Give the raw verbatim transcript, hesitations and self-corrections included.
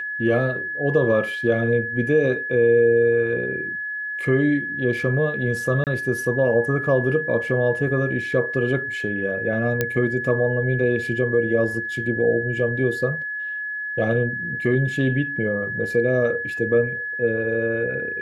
Ya o da var. Yani bir de eee, köy yaşamı insana işte sabah altıda kaldırıp akşam altıya kadar iş yaptıracak bir şey ya. Yani hani köyde tam anlamıyla yaşayacağım, böyle yazlıkçı gibi olmayacağım diyorsan yani köyün şeyi bitmiyor. Mesela işte ben